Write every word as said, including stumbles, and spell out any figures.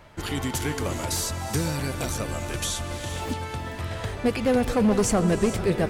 Ხედით რეკლამას და არა ახალ ამბებს. მე კიდევ ერთხელ მოგესალმებით, პირდაპირ